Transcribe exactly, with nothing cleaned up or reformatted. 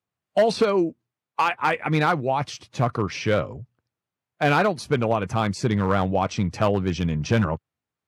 Also, I, I, I mean, I watched Tucker's show, and I don't spend a lot of time sitting around watching television in general.